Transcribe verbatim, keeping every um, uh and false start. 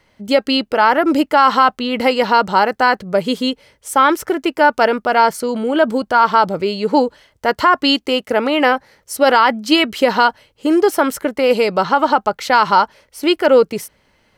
यद्यपि प्रारम्भिकाः पीढयः भारतात् बहिः सांस्कृतिकपरम्परासु मूलभूताः भवेयुः, तथापि ते क्रमेण स्वराज्येभ्यः हिन्दुसंस्कृतेः बहवः पक्षाः स्वीकरोति स्म।